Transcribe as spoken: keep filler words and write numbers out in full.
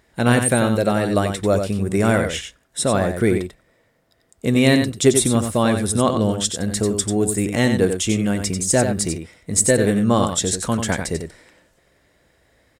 and I had found that I liked working with the Irish, so I agreed. In the end, Gypsy Moth five was not launched until towards the end of June nineteen seventy, instead of in March as contracted.